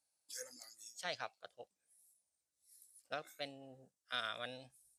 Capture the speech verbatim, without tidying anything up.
ใช้ลำรางนี้ใช่ครับกระทบแล้วเป็นอ่ามัน